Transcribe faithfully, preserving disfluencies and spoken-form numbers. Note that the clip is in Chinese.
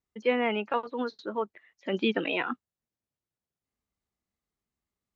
时间呢？你高中的时候成绩怎么样？